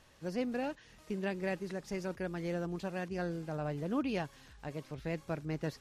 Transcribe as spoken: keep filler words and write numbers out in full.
desembre tindran gratis l'accés al Cremallera de Montserrat i al de la Vall de Núria. Aquest forfet permet